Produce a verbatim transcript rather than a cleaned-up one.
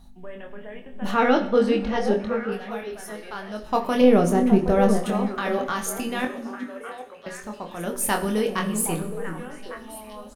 ভাৰত অযোধ্যা যুদ্ধ শেষ হোৱাৰ পিছত পাণ্ডৱসকলে ৰজা ধৃতৰাষ্ট্ৰ আৰু আষ্টিনাৰ সমাদৰেৰে জ্যেষ্ঠসকলক চাবলৈ আহিছিল।